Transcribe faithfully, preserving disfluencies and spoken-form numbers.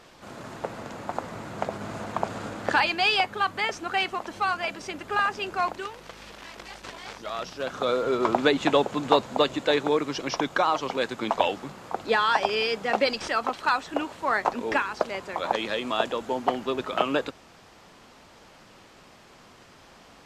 Ga je mee, Klap best? Nog even op de valreep Sinterklaas inkoop doen? Ja, zeg, uh, weet je dat, dat, dat je tegenwoordig een stuk kaas als letter kunt kopen? Ja, eh, daar ben ik zelf al vrouws genoeg voor, een oh. kaasletter. Hé, hey, hé, hey, maar dan, dan wil ik een letter...